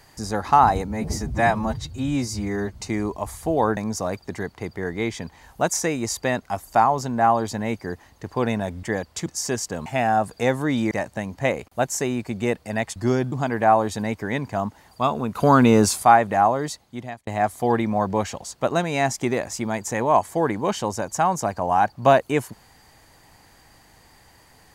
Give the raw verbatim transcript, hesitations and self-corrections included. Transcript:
are high, it makes it that much easier to afford things like the drip tape irrigation. Let's say you spent a thousand dollars an acre to put in a drip tube system, have every year that thing pay. Let's say you could get an extra good two hundred dollars an acre income. Well, when corn is five dollars, you'd have to have forty more bushels. But let me ask you this, you might say, well, forty bushels, that sounds like a lot, but if